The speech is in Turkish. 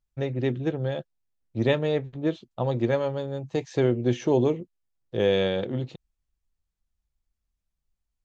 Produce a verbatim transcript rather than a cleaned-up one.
Ne girebilir mi? Giremeyebilir ama girememenin tek sebebi de şu olur. Ee, ülke